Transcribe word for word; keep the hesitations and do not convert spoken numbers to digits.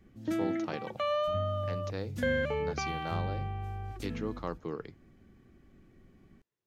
Full title: Ente Nacional Hidrocarburi.